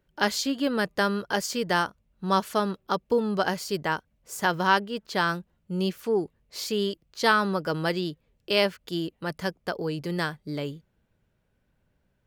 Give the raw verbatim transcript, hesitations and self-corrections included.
ꯑꯁꯤꯒꯤ ꯃꯇꯝ ꯑꯁꯤꯗ ꯃꯐꯝ ꯑꯄꯨꯝꯕ ꯑꯁꯤꯗ ꯁꯥꯚꯥꯒꯤ ꯆꯥꯡ ꯅꯤꯐꯨ ꯁꯤ ꯆꯥꯝꯃꯒ ꯃꯔꯤ ꯑꯦꯐꯀꯤ ꯃꯊꯛꯇ ꯑꯣꯏꯗꯨꯅ ꯂꯩ꯫